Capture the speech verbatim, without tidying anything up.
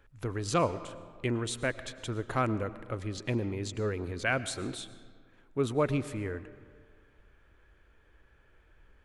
The result, in respect to the conduct of his enemies during his absence, was what he feared.